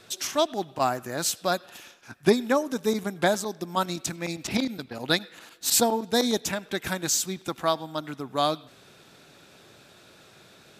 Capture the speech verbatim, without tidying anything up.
troubled by this, but they know that they've embezzled the money to maintain the building, so they attempt to kind of sweep the problem under the rug.